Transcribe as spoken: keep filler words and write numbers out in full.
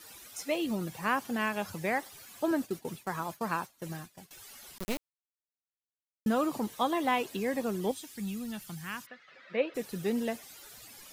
tweehonderd Havenaren gewerkt om een toekomstverhaal voor haven te maken. Het is nodig om allerlei eerdere losse vernieuwingen van haven beter te bundelen